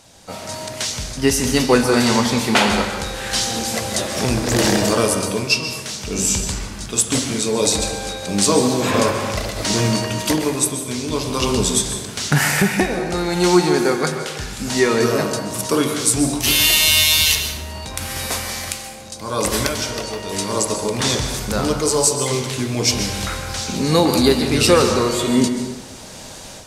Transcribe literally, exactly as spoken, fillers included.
десять дней пользования машинки Молдер. Он выполнен на разных тоншах, то есть доступнее залазить там за ухо, ну, трудно доступно, ему нужно даже нос искать. Ну мы не будем этого делать. Во-вторых, звук гораздо мягче работает, гораздо плавнее. Он оказался довольно-таки мощным. Ну, я тебе еще раз говорю, что